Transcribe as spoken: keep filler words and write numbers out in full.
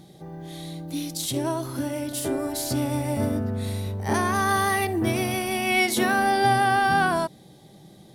你就会出现，爱你就